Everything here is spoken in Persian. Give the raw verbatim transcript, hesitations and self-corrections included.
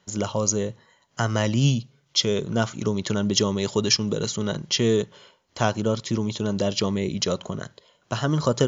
از لحاظ عملی چه نفعی رو میتونن به جامعه خودشون برسونن، چه تغییراتی رو میتونن در جامعه ایجاد کنن. به همین خاطر